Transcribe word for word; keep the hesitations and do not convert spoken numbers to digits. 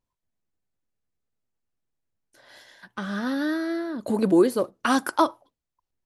아, 거기 뭐 있어? 아, 그, 아,